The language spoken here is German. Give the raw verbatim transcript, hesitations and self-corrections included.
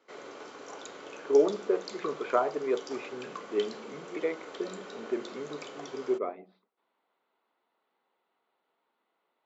Grundsätzlich unterscheiden wir zwischen dem indirekten und dem induktiven Beweis.